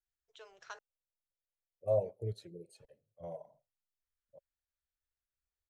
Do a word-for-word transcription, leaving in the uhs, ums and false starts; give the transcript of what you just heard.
좀 감 어 그렇지, 그렇지. 어.